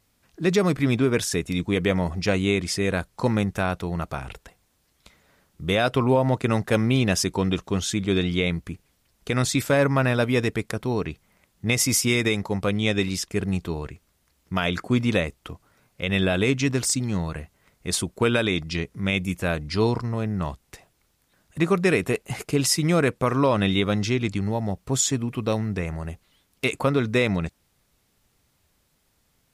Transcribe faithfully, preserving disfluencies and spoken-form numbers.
Leggiamo i primi due versetti di cui abbiamo già ieri sera commentato una parte. Beato l'uomo che non cammina secondo il consiglio degli empi, che non si ferma nella via dei peccatori, né si siede in compagnia degli schernitori, ma il cui diletto è nella legge del Signore, e su quella legge medita giorno e notte. Ricorderete che il Signore parlò negli Evangeli di un uomo posseduto da un demone, e quando il demone